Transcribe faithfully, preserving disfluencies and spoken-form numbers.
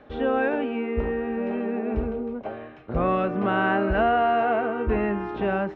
show you, 'cause my love is just